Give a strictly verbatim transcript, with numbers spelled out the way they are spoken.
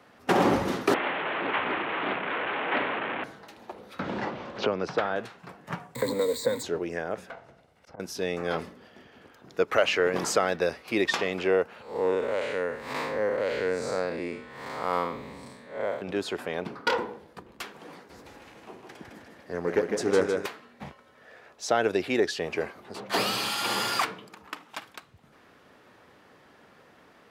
So on the side, there's another sensor we have, sensing um, the pressure inside the heat exchanger or um, inducer fan. And we're getting to the side of the heat exchanger.